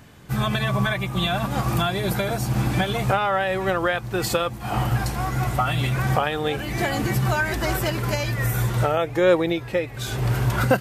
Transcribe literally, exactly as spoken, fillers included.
No han venido a comer aquí, cuñada? ¿Nadie de ustedes? Melly? All right, we're going to wrap this up. Finally. Finally. In this corner, they sell cakes. Ah, uh, good. We need cakes.